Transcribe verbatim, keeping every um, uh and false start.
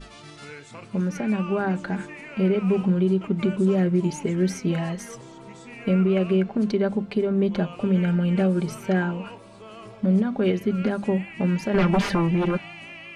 Omusana gwaka era ebbugumu liri ku diguli abiri Celsius. Embuyaga ekuntira ku kilomita kkumi na mwenda buli ssaawa. Mu nnaku eziddako omusana gusuubirwa.